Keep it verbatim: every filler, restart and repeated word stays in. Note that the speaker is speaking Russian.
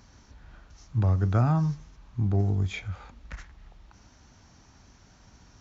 богдан булычев